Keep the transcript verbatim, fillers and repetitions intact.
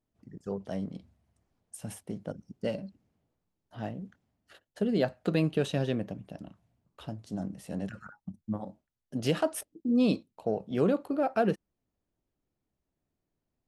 いう状態にさせていただいて、はい。それでやっと勉強し始めたみたいな感じなんですよね。だから、その自発にこう余力がある